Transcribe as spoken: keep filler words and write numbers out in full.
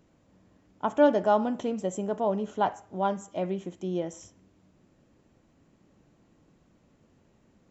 After all, the government claims that Singapore only floods once every fifty years